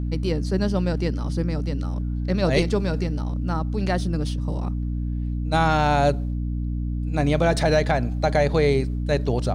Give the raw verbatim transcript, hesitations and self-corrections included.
没电，所以那时候没有电脑，所以没有电脑，哎，没有电就没有电脑，那不应该是那个时候啊。那那你要不要猜猜看，大概会在多早？